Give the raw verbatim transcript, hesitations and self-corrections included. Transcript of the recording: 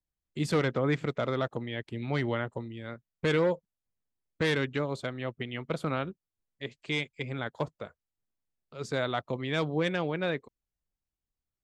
y sobre todo disfrutar de la comida aquí, muy buena comida. Pero, pero yo, o sea, mi opinión personal es que es en la costa. O sea, la comida buena, buena de